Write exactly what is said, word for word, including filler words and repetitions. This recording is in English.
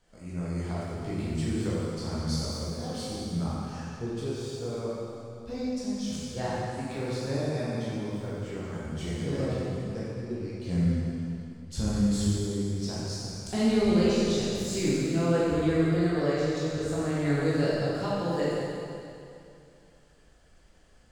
you know, you have to pick and choose all the time and stuff like that. Absolutely not. But just uh, pay attention Yeah. because their energy will affect your energy. And that, Correct. can, that really can turn into a disaster. And your relationships too. You know, like when you're in a relationship with someone and you're with a, a couple that